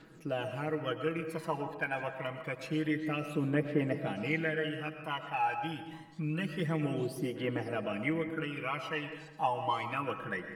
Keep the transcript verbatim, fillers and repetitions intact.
له هر وګړي څخه غوښتنه وکړم که چیرې تاسو نښې نښانې لرئ حتی که عادي نښې هم واوسېږي مهرباني وکړئ راشئ او معاینه وکړئ.